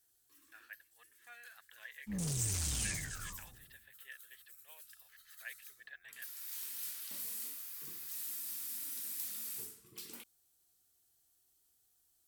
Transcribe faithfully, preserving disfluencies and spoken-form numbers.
Nach einem Unfall am Dreieck staut sich der Verkehr in Richtung Norden auf zwei Kilometern Länge.